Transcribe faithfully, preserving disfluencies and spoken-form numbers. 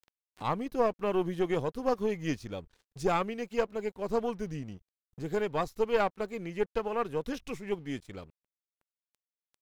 আমি তো আপনার অভিযোগে হতবাক হয়ে গিয়েছিলাম যে আমি নাকি আপনাকে কথা বলতে দিইনি, যেখানে বাস্তবে আপনাকে নিজেরটা বলার যথেষ্ট সুযোগ দিয়েছিলাম।